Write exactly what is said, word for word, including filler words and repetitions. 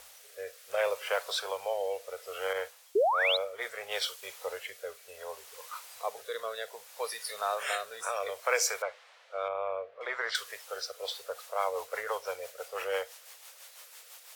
najlepšie, ako si len mohol, pretože uh, lídri nie sú tí, ktorí čítajú knihy o lídroch. Alebo ktorí majú nejakú pozíciu na, na lístke. Áno, presne tak. Uh, lídri sú tí, ktorí sa proste tak správajú prirodzene, pretože